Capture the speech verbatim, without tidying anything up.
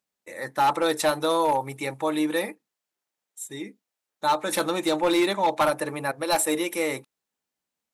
Estaba aprovechando mi tiempo libre, ¿sí? Estaba aprovechando mi tiempo libre como para terminarme la serie que